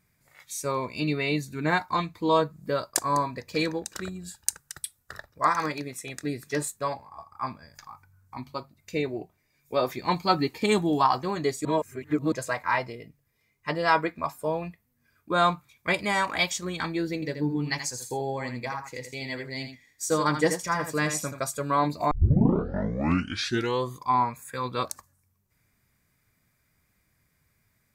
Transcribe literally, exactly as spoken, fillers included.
So anyways, do not unplug the um the cable, please. Why am I even saying please? Just don't um unplug the cable. Well, if you unplug the cable while doing this, you'll look just like I did. How did I break my phone? Well, right now, actually, I'm using the Google Nexus four and the Galaxy S and everything. So I'm just trying to flash some custom ROMs on. It should have um filled up.